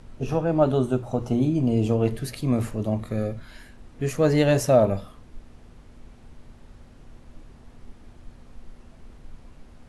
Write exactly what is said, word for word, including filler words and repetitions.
J'aurai ma dose de protéines et j'aurai tout ce qu'il me faut. Donc, euh, je choisirai ça alors.